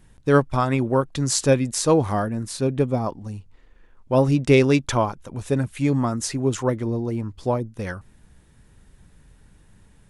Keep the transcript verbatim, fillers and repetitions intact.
Thereupon he worked and studied so hard and so devoutly, while he daily taught, that within a few months he was regularly employed there.